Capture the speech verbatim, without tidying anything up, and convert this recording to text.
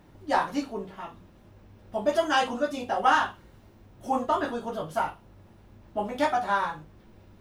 อย่างที่คุณทำผมเป็นเจ้านายคุณก็จริงแต่ว่าคุณต้องไปคุยคุณสมศักดิ์ผมเป็นแค่ประธาน